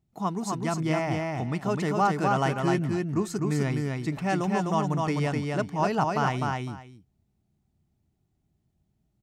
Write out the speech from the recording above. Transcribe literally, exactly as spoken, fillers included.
ความรู้สึกย่ำแย่ผมไม่เข้าใจว่าเกิดอะไรขึ้นรู้สึกเหนื่อยจึงแค่ล้มลงนอนบนเตียงและพลอยหลับไป